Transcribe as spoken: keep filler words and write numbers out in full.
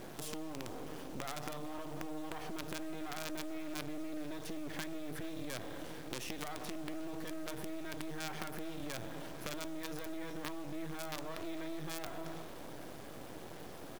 رسوله بعثه ربه رحمة للعالمين بملة حنيفية وشرعة بالمكلفين بها حفية، فلم يزل يدعو بها وإليها